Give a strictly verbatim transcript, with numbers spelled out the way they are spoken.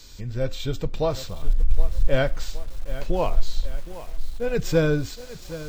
means that's just a plus sign. X plus. Then it says